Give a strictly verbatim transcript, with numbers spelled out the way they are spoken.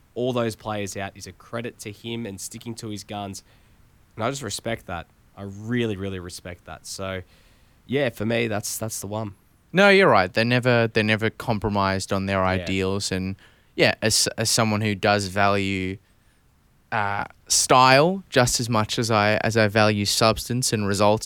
all those players out is a credit to him and sticking to his guns. And I just respect that. I really, really respect that. So, yeah, for me, that's that's the one. No, you're right. They never they never compromised on their yeah. ideals. And, yeah, as as someone who does value uh, style just as much as I as I value substance and results